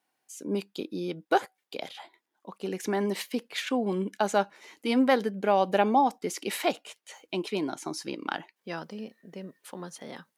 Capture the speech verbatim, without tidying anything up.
mycket i böcker och liksom en fiktion, alltså det är en väldigt bra dramatisk effekt, en kvinna som svimmar. Ja, det, det får man säga.